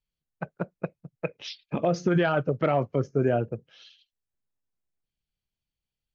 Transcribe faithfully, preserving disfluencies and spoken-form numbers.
Ho studiato, prof, ho studiato.